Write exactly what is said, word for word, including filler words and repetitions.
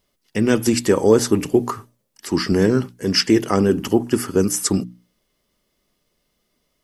Ändert sich der äußere Druck zu schnell, entsteht eine Druckdifferenz zum